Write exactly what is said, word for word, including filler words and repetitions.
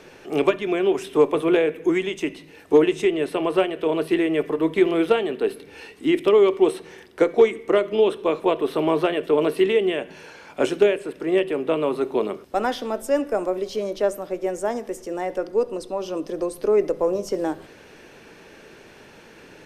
Вводимые новшества позволяют увеличить вовлечение самозанятого населения в продуктивную занятость. И второй вопрос. Какой прогноз по охвату самозанятого населения ожидается с принятием данного закона? По нашим оценкам, вовлечение частных агентств занятости на этот год мы сможем трудоустроить дополнительно